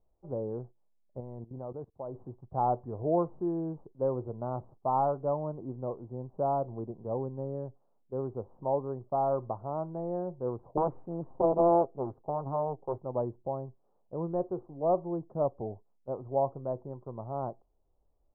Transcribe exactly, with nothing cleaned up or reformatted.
there. And, you know, there's places to tie up your horses. There was a nice fire going, even though it was inside and we didn't go in there. There was a smoldering fire behind there. There was horseshoes set up. There was cornhole. Of course, nobody's playing. And we met this lovely couple that was walking back in from a hike.